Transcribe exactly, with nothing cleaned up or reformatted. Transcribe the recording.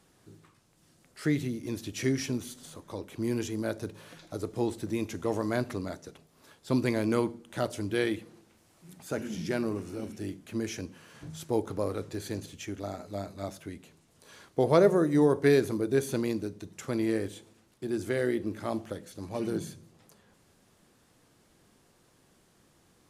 treaty institutions, so-called community method, as opposed to the intergovernmental method. Something I know Catherine Day, Secretary General of, of the Commission, spoke about at this institute la la last week. But whatever Europe is, and by this I mean the, the twenty-eight, it is varied and complex. And while there's